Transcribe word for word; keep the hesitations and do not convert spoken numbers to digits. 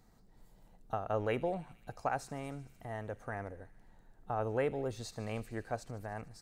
Uh, a label, a class name, and a parameter. Uh, the label is just a name for your custom event.